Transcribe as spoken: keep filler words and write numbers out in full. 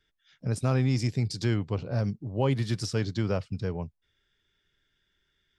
And it's not an easy thing to do, but um, why did you decide to do that from day one?